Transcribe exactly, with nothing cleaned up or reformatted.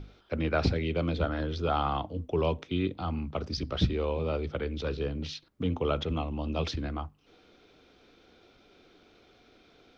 que anirà seguida, a més a més, d'un col·loqui amb participació de diferents agents vinculats en el món del cinema.